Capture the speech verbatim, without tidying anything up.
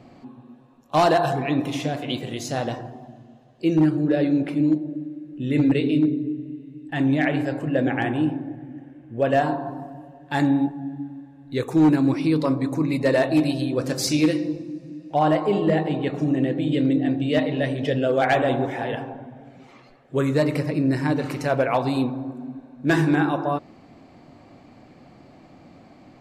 قال أهل العلم كالشافعي في الرسالة: إنه لا يمكن لامرئ أن يعرف كل معانيه ولا أن يكون محيطا بكل دلائله وتفسيره. قال: إلا أن يكون نبيا من أنبياء الله جل وعلا يوحى له. ولذلك فإن هذا الكتاب العظيم مهما أطال